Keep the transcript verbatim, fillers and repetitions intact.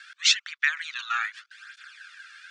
We should be buried alive.